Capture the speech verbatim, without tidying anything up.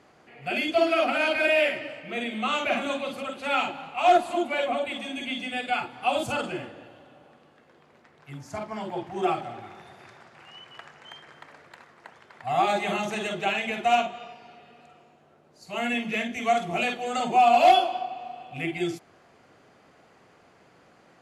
दलितों का भला करे, मेरी माँ बहनों को सुरक्षा और सुख वैभव की जिंदगी जीने का अवसर दे। इन सपनों को पूरा करना। आज यहां से जब जाएंगे तब स्वर्णिम जयंती वर्ष भले पूर्ण हुआ हो, लेकिन